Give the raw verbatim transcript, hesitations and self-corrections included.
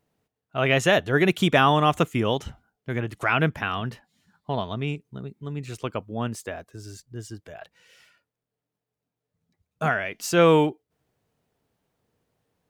Like I said, they're going to keep Allen off the field. They're going to ground and pound. Hold on, let me let me let me just look up one stat. This is this is bad. All right, so